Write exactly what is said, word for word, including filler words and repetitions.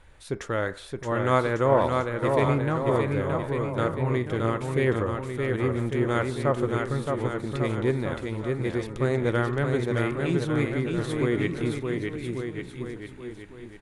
subtracts, or not at all, not at if any number of them not only do not favor, but even do not suffer the principle contained in them, it is plain that our members may easily be persuaded.